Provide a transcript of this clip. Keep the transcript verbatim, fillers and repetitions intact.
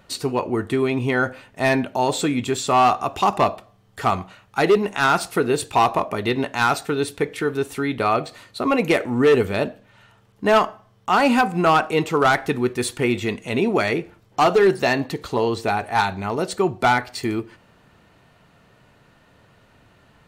to what we're doing here. And also you just saw a pop-up come. I didn't ask for this pop-up. I didn't ask for this picture of the three dogs. So I'm going to get rid of it. Now, I have not interacted with this page in any way other than to close that ad. Now let's go back to